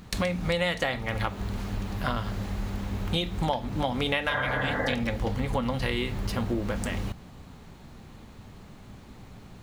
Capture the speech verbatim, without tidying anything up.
ไม่ไม่แน่ใจเหมือนกันครับอ่านี่หมอหมอมีแนะนำไหมครับอย่างอย่างผมที่ควรต้องใช้แชมพูแบบไหน